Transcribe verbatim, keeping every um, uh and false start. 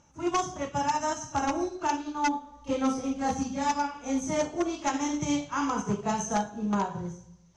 Fuimos preparadas para un camino que nos encasillaba en ser únicamente amas de casa y madres.